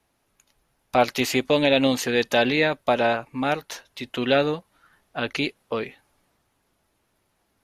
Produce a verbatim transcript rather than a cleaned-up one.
Participó en el anuncio de Thalía para Mart titulado "Aquí Hoy".